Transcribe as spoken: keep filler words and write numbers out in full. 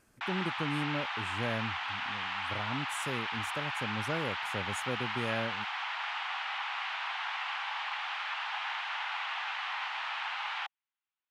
K tomu doplním, že v rámci instalace Mozaik se ve své době